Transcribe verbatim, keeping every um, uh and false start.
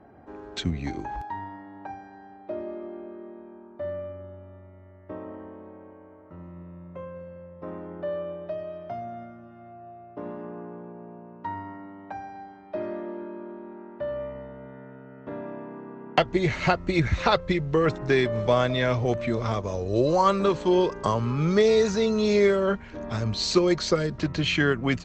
to you. Happy, happy, happy birthday, Vanya. Hope you have a wonderful, amazing year. I'm so excited to share it with you.